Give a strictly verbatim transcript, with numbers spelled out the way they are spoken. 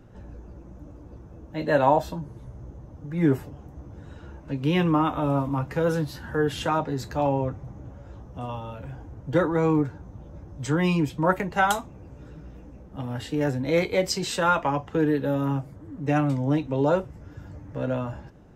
Ain't that awesome? Beautiful. Again, my uh, my cousin's, her shop is called uh, Dirt Road Dreams Mercantile. Uh, she has an Etsy shop. I'll put it uh, down in the link below. But uh,